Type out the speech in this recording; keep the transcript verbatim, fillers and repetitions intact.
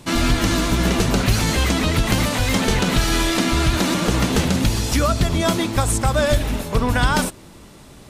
Yo tenía mi cascabel con unas